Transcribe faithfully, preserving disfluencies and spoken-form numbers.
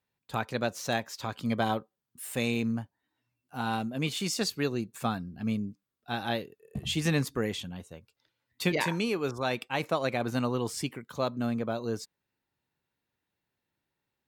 talking about sex, talking about fame. Um, I mean, she's just really fun. I mean, I, I she's an inspiration, I think. To yeah. to me, it was like, I felt like I was in a little secret club knowing about Liz.